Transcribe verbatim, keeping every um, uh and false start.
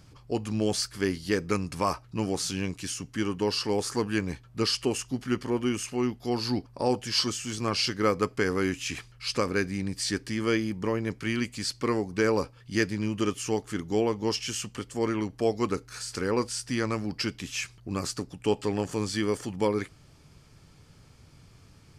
Od Moskve jedan dva Novosađanke su Pirot došle oslabljene, da što skuplje prodaju svoju kožu, a otišle su iz našeg grada pevajući. Šta vredi inicijativa i brojne prilike iz prvog dela, jedini udarac u okvir gola gošće su pretvorili u pogodak, strelac Tijana Vučetić. U nastavku totalna ofanziva fudbalerke